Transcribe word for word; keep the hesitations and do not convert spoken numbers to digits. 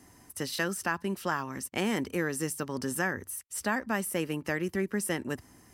to show-stopping flowers and irresistible desserts. Start by saving thirty-three percent with